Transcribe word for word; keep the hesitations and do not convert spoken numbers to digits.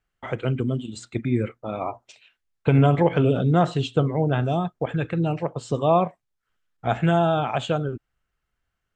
واحد عنده مجلس كبير، فكنا نروح، الناس يجتمعون هناك واحنا كنا نروح الصغار. احنا عشان